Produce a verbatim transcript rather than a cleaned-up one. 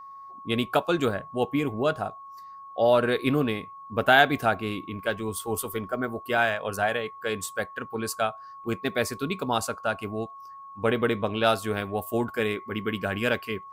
यानी कपल जो है वो अपीयर हुआ था और इन्होंने बताया भी था कि इनका जो सोर्स ऑफ इनकम है वो क्या है। और जाहिर है एक इंस्पेक्टर पुलिस का वो इतने पैसे तो नहीं कमा सकता कि वो बड़े बड़े बंगलास जो हैं वो अफोर्ड करे, बड़ी बड़ी गाड़ियाँ रखे।